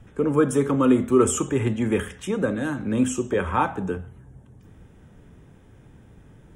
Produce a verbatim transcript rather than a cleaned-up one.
Eu não vou dizer que é uma leitura super divertida, né? Nem super rápida,